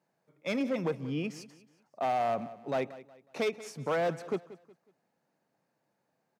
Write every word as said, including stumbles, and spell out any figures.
anything with yeast, um, like cakes, breads, cookies,